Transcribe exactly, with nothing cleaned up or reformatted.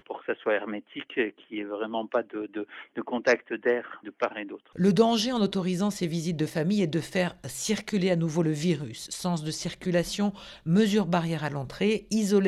pour que ça soit hermétique, qu'il n'y ait vraiment pas de, de, de contact d'air de part et d'autre. Le danger en autorisant ces visites de famille est de faire circuler à nouveau le virus. Sens de circulation, mesures barrières à l'entrée, isoler